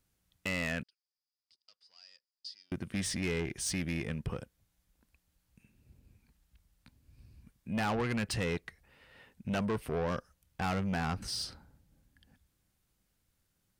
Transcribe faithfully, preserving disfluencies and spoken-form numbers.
and apply it to the V C A C V input. Now we're going to take number four out of maths